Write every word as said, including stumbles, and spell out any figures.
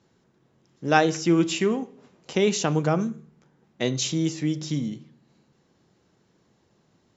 Lai Siu Chiu K Shanmugam and Chew Swee Kee